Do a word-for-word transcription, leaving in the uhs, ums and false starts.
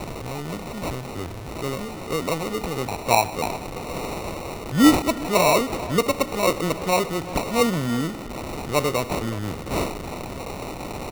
Use the plug, look at the plug, and the plug will tell you whether that's easy.